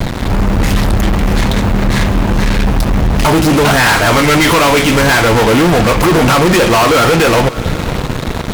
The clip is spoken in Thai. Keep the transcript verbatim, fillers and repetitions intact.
เอาไปกินตรงหาดนะมันมันมีคนเอาไปกินตรงหาดแต่ผมกับลูกผมคือผมทำให้เดือดร้อนด้วยถ้าเดือดร้อน